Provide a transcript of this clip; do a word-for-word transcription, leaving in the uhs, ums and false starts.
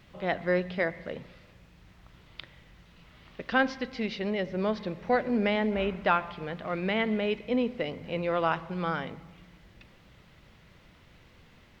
look at very carefully. The Constitution is the most important man-made document, or man-made anything in your life and mine.